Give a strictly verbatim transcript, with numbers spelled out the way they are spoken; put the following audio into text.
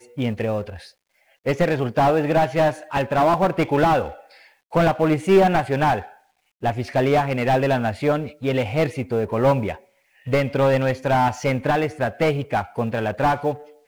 y entre otras. Este resultado es gracias al trabajo articulado con la Policía Nacional, la Fiscalía General de la Nación y el Ejército de Colombia, dentro de nuestra central estratégica contra el atraco